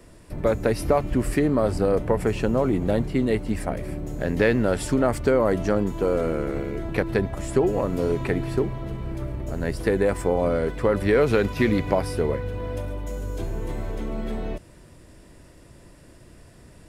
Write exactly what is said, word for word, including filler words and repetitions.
But I started to film as a professional in nineteen eighty-five. And then uh, soon after I joined uh, Captain Cousteau on uh, Calypso. And I stayed there for uh, twelve years until he passed away.